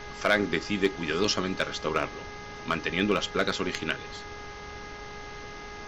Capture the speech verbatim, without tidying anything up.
Frank decide cuidadosamente restaurarlo, manteniendo las placas originales.